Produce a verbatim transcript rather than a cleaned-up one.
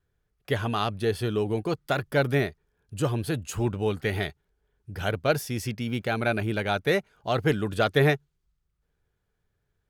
کہ ہم آپ جیسے لوگوں کو ترک کر دیں جو ہم سے جھوٹ بولتے ہیں، گھر پر سی سی ٹی وی کیمرا نہیں لگاتے اور پھر لٹ جاتے ہیں۔